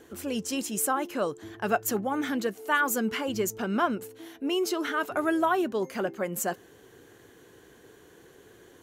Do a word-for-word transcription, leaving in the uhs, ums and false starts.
monthly duty cycle of up to one hundred thousand pages per month means you'll have a reliable colour printer